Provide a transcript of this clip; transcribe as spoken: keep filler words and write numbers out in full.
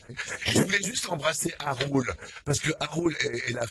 Je voulais juste embrasser Haroul, parce que Haroul est, est la